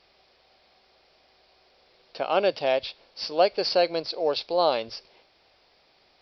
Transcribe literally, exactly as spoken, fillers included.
To unattach, select the segments or splines